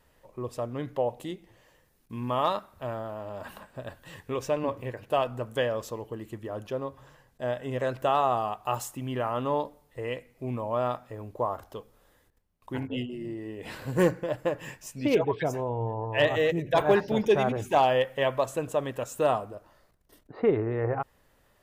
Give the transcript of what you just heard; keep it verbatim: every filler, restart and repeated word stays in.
lo sanno in pochi, ma eh, lo sanno in realtà davvero solo quelli che viaggiano. Eh, in realtà Asti Milano è un'ora e un quarto. Quindi sì, diciamo diciamo, è, è, da quel punto di vista è, è abbastanza a metà strada. Sì,